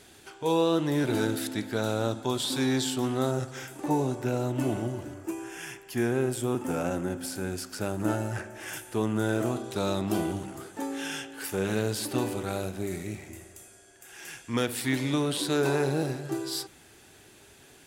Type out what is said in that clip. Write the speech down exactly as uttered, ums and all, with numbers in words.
Ονειρεύτηκα πως ήσουνα κοντά μου και ζωντάνεψες ξανά τον έρωτά μου. Χθες το βράδυ με φιλούσες